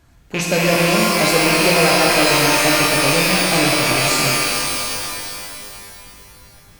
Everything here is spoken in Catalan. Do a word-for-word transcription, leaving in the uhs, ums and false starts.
Posteriorment es dirigia a la carta a la Generalitat de Catalunya a la Federació.